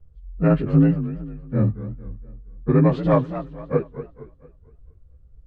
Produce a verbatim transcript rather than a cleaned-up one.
Naturally. Yeah. But they must have... Uh,